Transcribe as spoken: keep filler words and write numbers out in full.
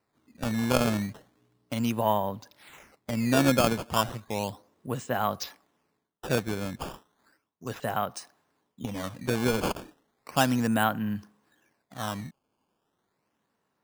and learned and evolved, and none of that is possible without turbulence, without, you know, the, the climbing the mountain, um,